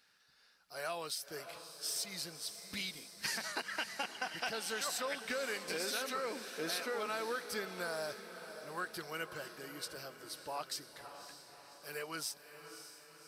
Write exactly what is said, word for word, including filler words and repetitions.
I always think season's beating because they're so good in December. It's true. It's true. When I worked in uh, I worked in Winnipeg, they used to have this boxing card, and it was